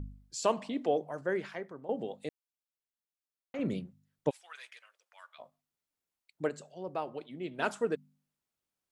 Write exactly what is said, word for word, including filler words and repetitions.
some people are very hypermobile in timing before they get under the barbell. But it's all about what you need. And that's where the